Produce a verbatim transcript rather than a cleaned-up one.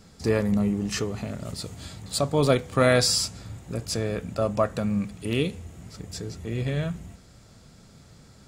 there, you know, you will show here also. So suppose I press, let's say, the button A, so it says A here.